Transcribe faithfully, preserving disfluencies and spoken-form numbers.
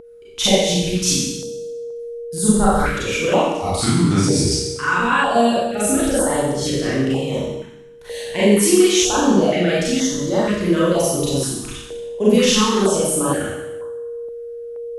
ChatGPT. Super praktisch, oder? Absolut, das ist es. Aber äh, was macht das eigentlich mit deinem Gehirn? Eine ziemlich spannende M I T-Studie hat genau das untersucht. Und wir schauen uns jetzt mal an.